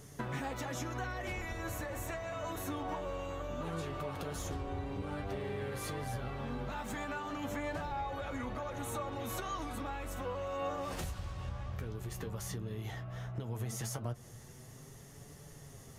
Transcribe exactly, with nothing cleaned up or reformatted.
É te ajudaria a ser seu suporte. Não importa a sua decisão. Afinal, no final, eu e o Gold somos os mais fortes. Pelo visto eu vacilei, não vou vencer essa batalha.